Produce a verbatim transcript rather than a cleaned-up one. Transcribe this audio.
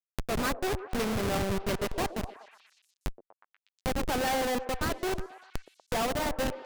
tomate viéndolo en el deporte. Hemos hablado del tomate y ahora de